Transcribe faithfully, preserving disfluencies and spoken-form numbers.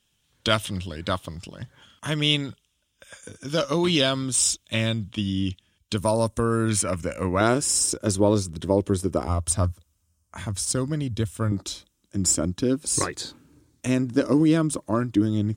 Definitely, definitely. I mean, the O E Ms and the developers of the O S, as well as the developers of the apps, have have so many different incentives. Right. And the O E Ms aren't doing anything